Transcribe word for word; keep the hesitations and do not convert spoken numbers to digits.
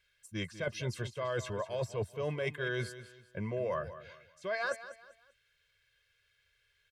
the exceptions for stars who are also filmmakers and more. So I asked